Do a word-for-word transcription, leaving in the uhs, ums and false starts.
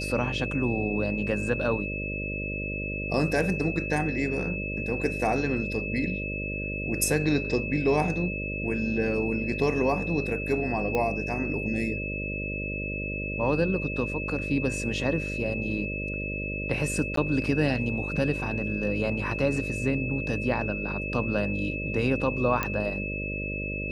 الصراحة شكله يعني جذاب قوي. اه انت عارف انت ممكن تعمل ايه بقى؟ انت ممكن تتعلم التطبيل وتسجل التطبيل لوحده وال... والجيتار لوحده وتركبهم على بعض تعمل اغنية. ما هو ده اللي كنت بفكر فيه، بس مش عارف يعني. تحس الطبل كده يعني مختلف عن ال... يعني هتعزف ازاي النوتة دي على ال- على الطبلة، يعني ده هي طبلة واحدة يعني.